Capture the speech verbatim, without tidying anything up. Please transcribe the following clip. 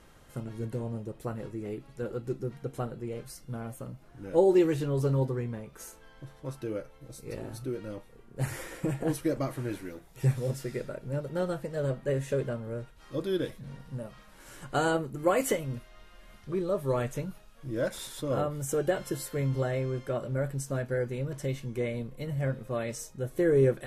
fan of the Dawn of the Planet of the Apes, the the, the, the Planet of the Apes marathon. Yeah. All the originals and all the remakes. Let's do it. Let's, yeah. let's do it now. Once we get back from Israel. Yeah, once we get back. No, no, I think they'll, they'll show it down the road. Oh, do they? No. Um, writing. We love writing. Yes. So. Um, so adaptive screenplay. We've got American Sniper, The Imitation Game, Inherent Vice, The Theory of